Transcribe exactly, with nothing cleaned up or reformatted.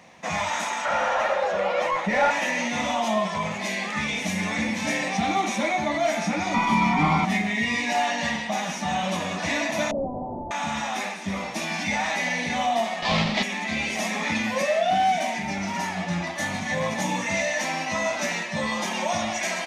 Salud, salud, papá, salud. Mi vida del pasado siempre